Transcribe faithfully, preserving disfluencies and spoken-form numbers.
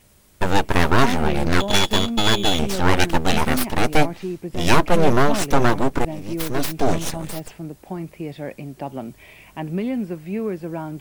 Вы продолжили, но при этом ладони человека были раскрыты, я понимал, что могу проявить настойчивость.